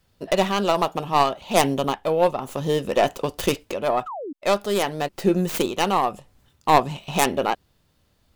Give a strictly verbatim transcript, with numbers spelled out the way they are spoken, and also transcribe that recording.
Det handlar om att man har händerna ovanför huvudet och trycker då återigen med tumsidan av, av händerna.